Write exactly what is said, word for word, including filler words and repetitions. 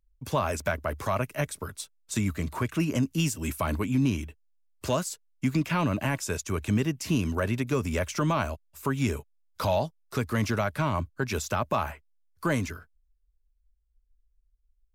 Supplies backed by product experts, so you can quickly and easily find what you need. Plus, you can count on access to a committed team ready to go the extra mile for you. Call, click Grainger dot com, or just stop by. Grainger,